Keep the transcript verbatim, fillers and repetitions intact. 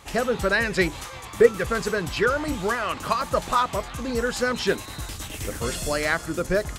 Kevin Fidanzi. Big defensive end Jeremy Brown caught the pop up for the interception. The first play after the pick,